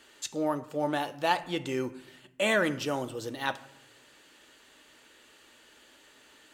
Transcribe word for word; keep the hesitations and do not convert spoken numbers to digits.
scoring format that you do. Aaron Jones was an app.